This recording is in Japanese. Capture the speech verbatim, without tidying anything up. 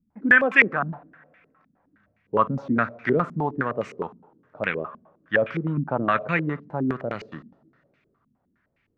くれませんか。私がグラスを手渡すと、彼は薬瓶から赤い液体を垂らし、